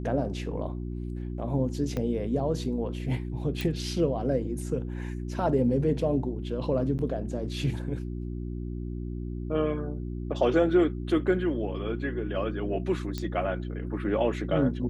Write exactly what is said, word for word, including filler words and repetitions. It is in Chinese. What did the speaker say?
橄榄球了，然后之前也邀请我去，我去试玩了一次，差点没被撞骨折，后来就不敢再去了。嗯，好像就就根据我的这个了解，我不熟悉橄榄球，也不熟悉澳式橄榄球，